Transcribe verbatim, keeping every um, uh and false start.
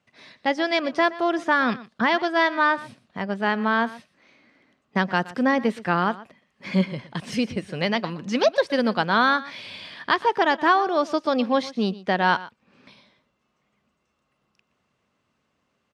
ラジオネームチャンポールさん、おはようございます。おはようございます。なんか暑くないですか？暑いですね。なんかジメッとしてるのかな。朝からタオルを外に干しに行ったら